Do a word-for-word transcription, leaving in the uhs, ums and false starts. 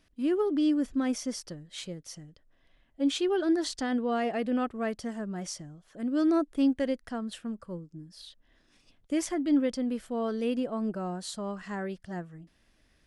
"You will be with my sister," she had said, "and she will understand why I do not write to her myself, and will not think that it comes from coldness." This had been written before Lady Ongar saw Harry Clavering.